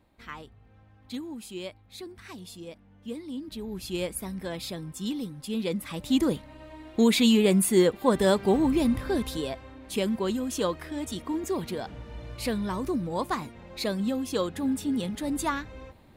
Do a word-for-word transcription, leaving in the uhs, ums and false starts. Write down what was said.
台、植物学、生态学、园林植物学三个省级领军人才梯队，五十余人次获得国务院特帖、全国优秀科技工作者、省劳动模范、省优秀中青年专家。